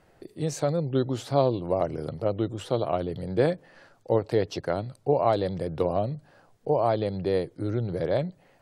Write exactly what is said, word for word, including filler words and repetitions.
insanın duygusal varlığında, duygusal aleminde ortaya çıkan, o alemde doğan, o alemde ürün veren